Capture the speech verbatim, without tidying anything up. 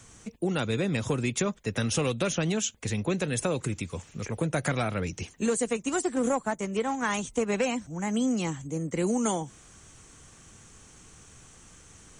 Una bebé, mejor dicho, de tan solo dos años, que se encuentra en estado crítico. Nos lo cuenta Carla Arrabeiti. Los efectivos de Cruz Roja atendieron a este bebé, una niña de entre uno